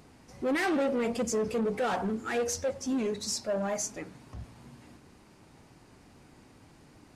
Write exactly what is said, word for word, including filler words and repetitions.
When I leave my kids in kindergarten, I expect you to spell ice cream.